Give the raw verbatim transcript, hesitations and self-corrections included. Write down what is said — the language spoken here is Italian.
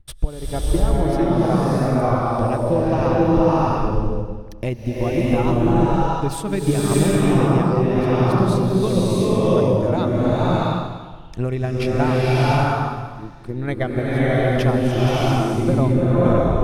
spoiler che abbiamo sembra raccollato e di qualità. Adesso vediamo, vediamo se questo singolo aiuterà, lo rilancerà, che non è che abbia bisogno di lanciarsi, però